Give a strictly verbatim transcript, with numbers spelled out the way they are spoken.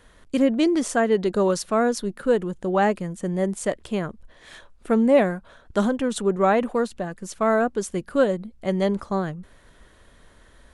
It had been decided to go as far as we could with the wagons and then set camp. From there, the hunters would ride horseback as far up as they could and then climb.